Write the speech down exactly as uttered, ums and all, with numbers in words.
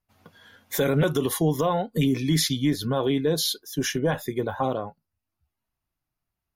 Terna-d lfuḍa, yelli-s n yizem aɣilas, tucbiḥt deg lḥara.